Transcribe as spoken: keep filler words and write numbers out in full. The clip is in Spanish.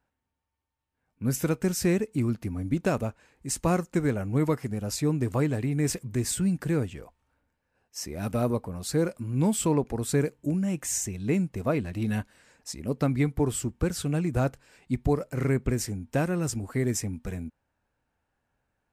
Nuestra tercera y última invitada es parte de la nueva generación de bailarines de swing criollo. Se ha dado a conocer no solo por ser una excelente bailarina, sino también por su personalidad y por representar a las mujeres emprendedoras.